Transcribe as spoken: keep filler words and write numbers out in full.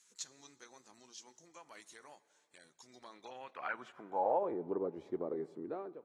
장문 백 원, 단문 오십 원, 콩과 마이크로 예, 궁금한 거 또 알고 싶은 거 예, 물어봐 주시기 바라겠습니다.